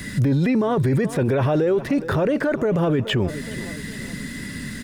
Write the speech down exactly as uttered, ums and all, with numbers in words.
દિલ્હીમાં વિવિધ સંગ્રહાલયોથી ખરેખર પ્રભાવિત છું.